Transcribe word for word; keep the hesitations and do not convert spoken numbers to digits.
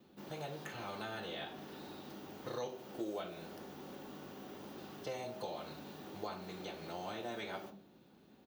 ถ้างั้นคราวหน้าเนี่ยรบกวนแจ้งก่อนวันหนึ่งอย่างน้อยได้ไหมครับ